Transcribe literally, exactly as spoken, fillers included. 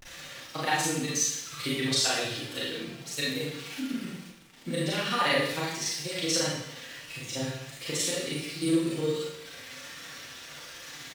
Og der er sådan lidt, okay, det må sejle helt derhjemme, stemning. Men der har jeg det faktisk virkelig sådan, at jeg kan slet ikke leve i råd.